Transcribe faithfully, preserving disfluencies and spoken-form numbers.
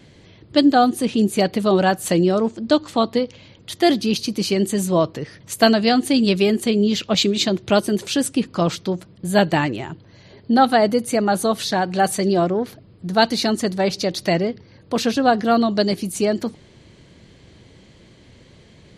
będących inicjatywą Rad Seniorów do kwoty czterdzieści tysięcy złotych, stanowiącej nie więcej niż osiemdziesiąt procent wszystkich kosztów zadania. Nowa edycja Mazowsza dla seniorów dwa tysiące dwudziesty czwarty poszerzyła grono beneficjentów